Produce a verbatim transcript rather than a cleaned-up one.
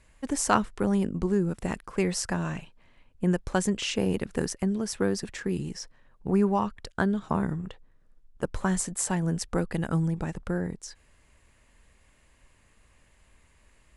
the soft, brilliant blue of that clear sky, in the pleasant shade of those endless rows of trees, we walked unharmed, the placid silence broken only by the birds.